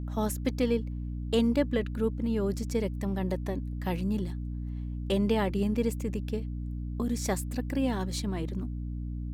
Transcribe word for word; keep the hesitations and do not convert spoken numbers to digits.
ഹോസ്പിറ്റലിൽ എൻറെ ബ്ലഡ് ഗ്രൂപ്പിന് യോജിച്ച രക്തം കണ്ടെത്താൻ കഴിഞ്ഞില്ല. എൻറെ അടിയന്തിര സ്ഥിതിക്ക് ഒരു ശസ്ത്രക്രിയ ആവശ്യമായിരുന്നു.